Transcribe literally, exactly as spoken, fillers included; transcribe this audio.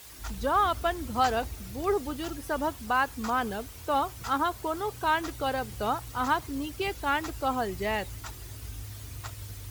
जँ अपन घरक बूढ़ बुजुर्ग सभक बात मानब तँ अहाँ कोनो काण्ड करब तँ अहाँक नीके काण्ड कहल जायत।